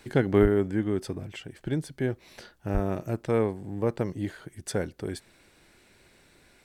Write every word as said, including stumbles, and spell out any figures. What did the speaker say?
и как бы двигаются дальше. И, в принципе, это в этом их и цель. То есть